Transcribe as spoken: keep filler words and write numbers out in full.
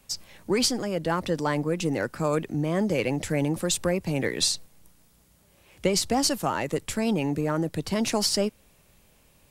recently adopted language in their code mandating training for spray painters. They specify that training beyond the potential safe